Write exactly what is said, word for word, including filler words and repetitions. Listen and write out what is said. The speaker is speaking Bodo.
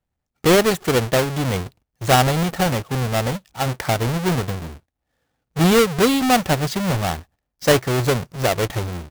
बे रेस्टुरेन्टआव दिनै जानायनि थावनायखौ नुनानै आं थारैनो गोमोदोंमोन। बियो बै मानथाखोसिम नङा जायखौ जों जाबाय थायोमोन।